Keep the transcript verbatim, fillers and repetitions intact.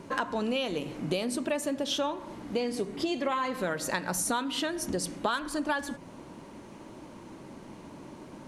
A ponerle en su presentación, en sus key drivers and assumptions, del Banco Central